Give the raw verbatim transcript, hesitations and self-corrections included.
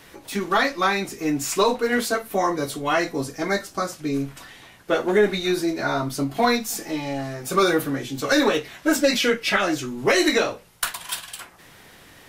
To write lines in slope-intercept form, that's y equals mx plus b. But we're going to be using um, some points and some other information. So anyway, let's make sure Charlie's ready to go.